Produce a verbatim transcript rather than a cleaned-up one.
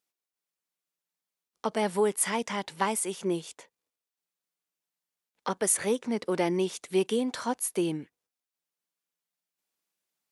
Ob er wohl Zeit hat, weiß ich nicht. Ob es regnet oder nicht, wir gehen trotzdem.